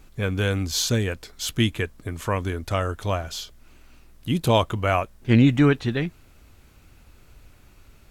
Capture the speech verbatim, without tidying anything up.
and then say it, speak it in front of the entire class. You talk about... Can you do it today?